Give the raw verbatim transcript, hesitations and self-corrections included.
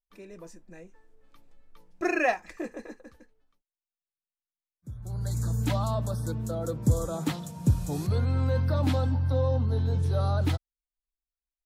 केले बस इतना ही। मिलने का मन तो मिल जाना।